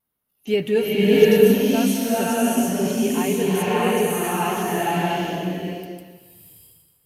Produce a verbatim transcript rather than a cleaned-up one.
Wir dürfen nicht zulassen, dass uns durch die Eile des Wahnsinns erreichen bleiben.